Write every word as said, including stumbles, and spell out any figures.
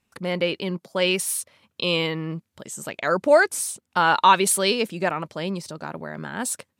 mandate in place in places like airports. Uh, obviously, if you get on a plane, you still got to wear a mask.